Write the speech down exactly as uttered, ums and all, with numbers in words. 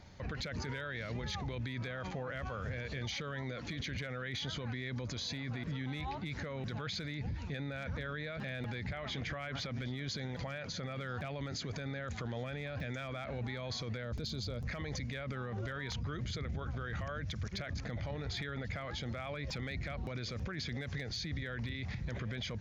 a protected area, which will be there forever, ensuring that future generations will be able to see the unique eco-diversity in that area. And the Cowichan tribes have been using plants and other elements within there for millennia, and now that will be also there. This is a coming together of various groups that have worked very hard to protect components here in the Cowichan Valley to make up what is a pretty significant C V R D and provincial